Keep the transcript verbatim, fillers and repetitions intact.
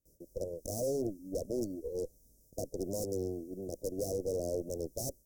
i preservada i avui és patrimoni immaterial de la humanitat.